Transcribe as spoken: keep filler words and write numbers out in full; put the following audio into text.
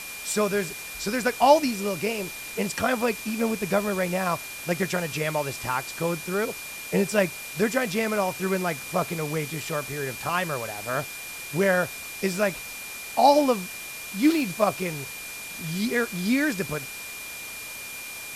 So there's so there's like all these little games, and it's kind of like even with the government right now, like they're trying to jam all this tax code through, and it's like they're trying to jam it all through in like fucking a way too short period of time or whatever, where it's like all of you need fucking year, years to put